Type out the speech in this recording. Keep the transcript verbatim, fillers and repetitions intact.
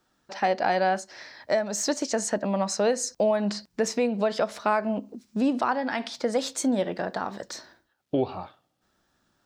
halt all das. Ähm, es ist witzig, dass es halt immer noch so ist. Und deswegen wollte ich auch fragen, wie war denn eigentlich der sechzehnjährige David? Oha.